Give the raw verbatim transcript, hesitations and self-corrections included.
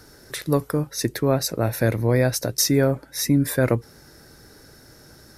En la loĝloko situas la fervoja stacio Simferopolo.